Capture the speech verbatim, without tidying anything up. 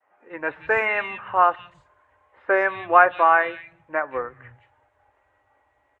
in the same host, same Wi-Fi network.